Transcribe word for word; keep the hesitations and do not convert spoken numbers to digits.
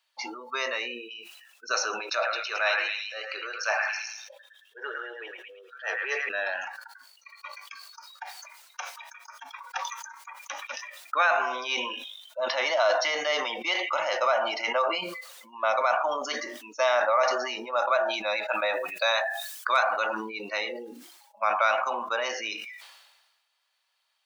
chứ bên ấy giả sử mình chọn như chiều này đi, đây kiểu đơn giản, ví dụ như mình, mình có thể viết là các bạn nhìn thấy ở trên đây mình viết, có thể các bạn nhìn thấy lỗi mà các bạn không dịch ra đó là chữ gì, nhưng mà các bạn nhìn vào phần mềm của chúng ta các bạn còn nhìn thấy hoàn toàn không vấn đề gì.